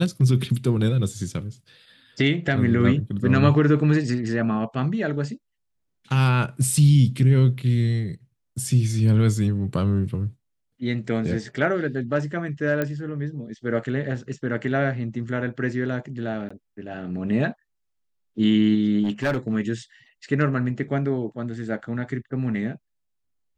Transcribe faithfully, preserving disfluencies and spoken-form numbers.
con su criptomoneda, no sé si sabes. Sí, también lo La vi. Pues no me criptomoneda. acuerdo cómo se, se- se llamaba Pambi, algo así. Ah, sí, creo que sí, sí, algo así, para mí, para mí. Y Ya. entonces, claro, b- básicamente Dallas hizo lo mismo. Esperó a que, le- as- esperó a que la gente inflara el precio de la, de la, de la moneda. Y, claro, como ellos, es que normalmente cuando, cuando se saca una criptomoneda,